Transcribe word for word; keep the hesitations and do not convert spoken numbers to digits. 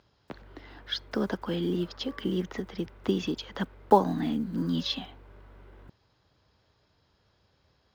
Что такое лифчик? Лифт за три тысячи, это полное днище.